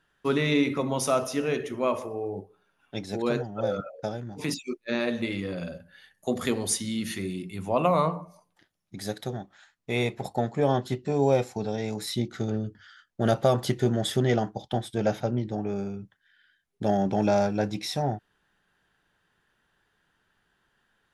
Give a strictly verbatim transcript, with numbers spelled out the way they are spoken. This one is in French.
Le soleil commence à attirer, tu vois, faut, faut être Exactement, ouais, carrément. professionnel et euh, compréhensif et, et voilà, hein. Exactement. Et pour conclure un petit peu, ouais, faudrait aussi que on n'a pas un petit peu mentionné l'importance de la famille dans le dans, dans la l'addiction.